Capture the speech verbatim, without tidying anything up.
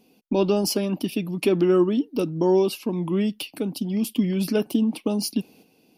Modern scientific vocabulary that borrows from Greek continues to use Latin transliteration.